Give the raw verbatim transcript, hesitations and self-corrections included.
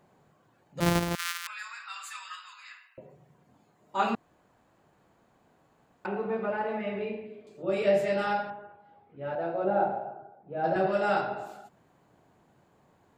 अंग पे बनाने में भी वही असेनार, यादा गोला, यादा गोला